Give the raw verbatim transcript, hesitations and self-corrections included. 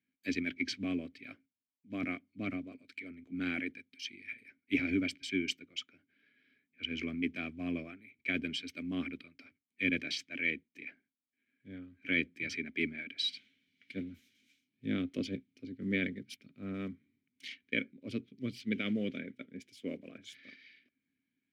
esimerkiksi valot ja vara, varavalotkin on niin kuin määritetty siihen. Ja ihan hyvästä syystä, koska jos ei sulla ole mitään valoa, niin käytännössä sitä on mahdotonta edetä sitä reittiä, Joo. reittiä siinä pimeydessä. Kyllä. Joo, tosi, tosi kyllä mielenkiintoista. Ää, tiedä, osaat, muistatko mitään muuta niistä, niistä suomalaisista